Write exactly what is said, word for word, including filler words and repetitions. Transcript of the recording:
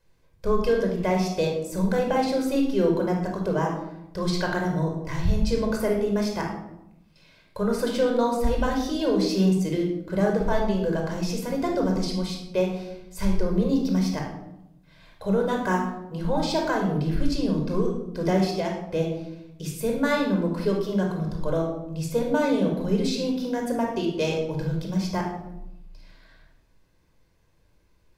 東京都に対して損害賠償請求を行ったことは、投資家からも大変注目されていました。この訴訟の裁判費用を支援するクラウドファンディングが開始されたと私も知って、サイトを見に行きました。コロナ禍、日本社会の理不尽を問うと題してあって、せんまんえんの目標金額のところ、にせんまんえんを超える支援金が集まっていて驚きました。